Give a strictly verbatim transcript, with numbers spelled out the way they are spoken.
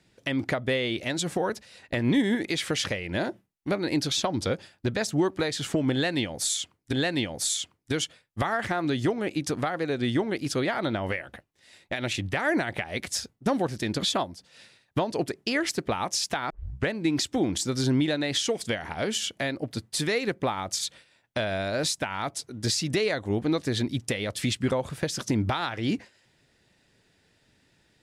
M K B enzovoort. En nu is verschenen, wel een interessante, The Best Workplaces for Millennials. De millennials. Dus waar, gaan de jonge, waar willen de jonge Italianen nou werken? Ja, en als je daarnaar kijkt, dan wordt het interessant. Want op de eerste plaats staat Branding Spoons. Dat is een Milanees softwarehuis. En op de tweede plaats uh, staat de Sidea Group. En dat is een I T-adviesbureau gevestigd in Bari.